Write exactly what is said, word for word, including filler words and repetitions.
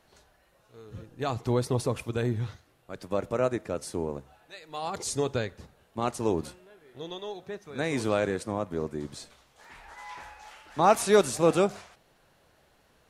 Jā, to es nosaukšu pa deju. Vai tu vari parādīt kādu soli? Nē, Mārcis noteikti. Mārcis, lūdzu. Nu, nu, nu, piecvalies. Neizvairies no atbildības. Mārcis Jodzis, lūdzu.